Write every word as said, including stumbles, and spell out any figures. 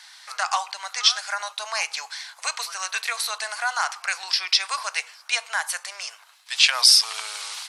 та автоматичних гранатометів. Випустили до трьох сотень гранат, приглушуючи виходи п'ятнадцяти мін. Під час